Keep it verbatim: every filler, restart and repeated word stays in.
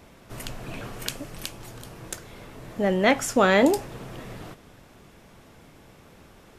The next one